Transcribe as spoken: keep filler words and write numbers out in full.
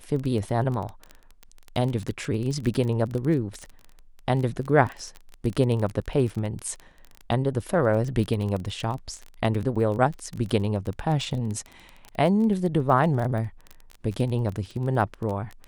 amphibious animal. End of the trees, beginning of the roofs. End of the grass, beginning of the pavements. End of the furrows, beginning of the shops. End of the wheel ruts, beginning of the passions. End of the divine murmur, beginning of the human uproar.